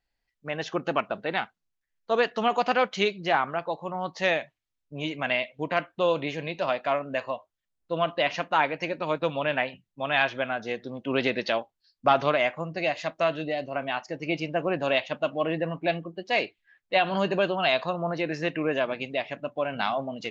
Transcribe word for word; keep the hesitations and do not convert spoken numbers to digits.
Manage করতে পারতাম, তাই না? তবে তোমার কথাটাও ঠিক যে আমরা কখনো হচ্ছে মানে হুটহাট তো ডিসিশন নিতে হয়, কারণ দেখো তোমার তো এক সপ্তাহ আগে থেকে তো হয়তো মনে নাই, মনে আসবে না যে তুমি ট্যুরে যেতে চাও। বা ধরো এখন থেকে এক সপ্তাহ যদি, ধরো আমি আজকে থেকে চিন্তা করি, ধরো এক সপ্তাহ পরে যদি আমরা প্ল্যান করতে চাই, তো এমন হইতে পারে তোমার এখন মনে চাইতেছে ট্যুরে যাবা, কিন্তু এক সপ্তাহ পরে নাও মনে চাই।